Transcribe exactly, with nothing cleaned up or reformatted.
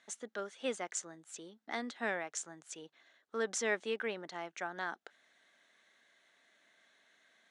that both His Excellency and Her Excellency will observe the agreement I have drawn up.